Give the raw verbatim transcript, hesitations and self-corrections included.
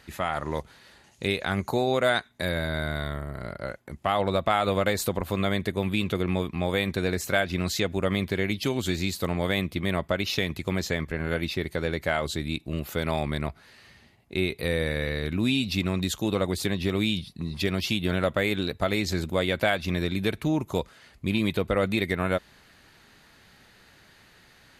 di farlo. E ancora eh, Paolo da Padova: resto profondamente convinto che il movente delle stragi non sia puramente religioso, esistono moventi meno appariscenti come sempre nella ricerca delle cause di un fenomeno. E eh, Luigi: non discuto la questione genocidio nella palese sguaiataggine del leader turco, mi limito però a dire che non era